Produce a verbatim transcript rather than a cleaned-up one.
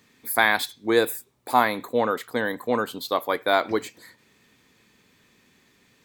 fast with pieing corners, clearing corners and stuff like that, which